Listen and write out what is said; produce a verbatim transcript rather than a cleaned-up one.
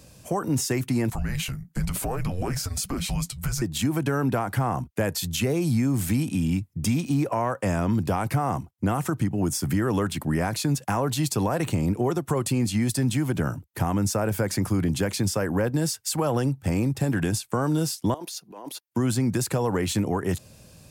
important safety information, and to find a licensed specialist, visit Juvederm dot com. That's J U V E D E R M dot com. Not for people with severe allergic reactions, allergies to lidocaine, or the proteins used in Juvederm. Common side effects include injection site redness, swelling, pain, tenderness, firmness, lumps, bumps, bruising, discoloration, or itch.